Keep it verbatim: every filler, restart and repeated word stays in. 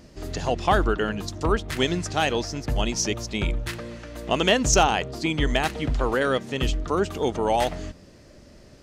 to help Harvard earn its first women's title since twenty sixteen. On the men's side, senior Matthew Pereira finished first overall